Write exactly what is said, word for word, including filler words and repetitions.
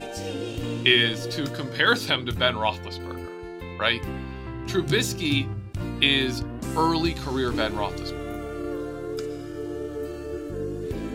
is to compare them to Ben Roethlisberger, right? Trubisky is early career Ben Roethlisberger.